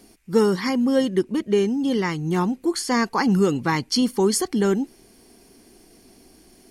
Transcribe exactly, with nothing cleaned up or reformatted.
G hai mươi được biết đến như là nhóm quốc gia có ảnh hưởng và chi phối rất lớn